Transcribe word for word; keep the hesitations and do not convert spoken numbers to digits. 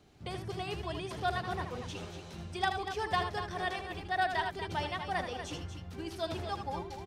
Test को नहीं police तनाघना करुछि। जिला मुख्य डाक्तरखाना रे पीड़ितार डाक्तरी माइना करा दैछि। दुई संदिग्ध को